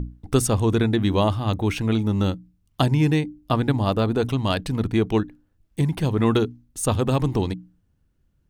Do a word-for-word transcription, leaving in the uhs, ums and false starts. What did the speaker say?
മൂത്ത സഹോദരന്റെ വിവാഹ ആഘോഷങ്ങളിൽ നിന്ന് അനിയനെ അവന്റെ മാതാപിതാക്കൾ മാറ്റിനിർത്തിയപ്പോൾ എനിക്ക് അവനോട് സഹതാപം തോന്നി.